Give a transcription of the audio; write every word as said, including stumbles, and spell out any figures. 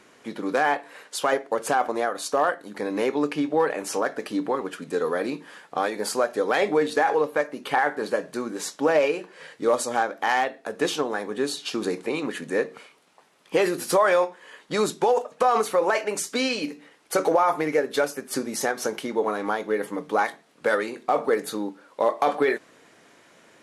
you through that. Swipe or tap on the arrow to start. You can enable the keyboard and select the keyboard, which we did already. Uh, you can select your language. That will affect the characters that do display. You also have add additional languages. Choose a theme, which we did. Here's your tutorial. Use both thumbs for lightning speed. It took a while for me to get adjusted to the Samsung keyboard when I migrated from a BlackBerry, upgraded to, or upgraded